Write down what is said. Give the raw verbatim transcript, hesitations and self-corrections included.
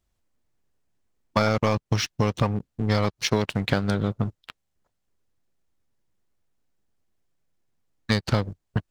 Bayağı rahat boş bir ortam yaratmış olursun kendine zaten. Ne tabii.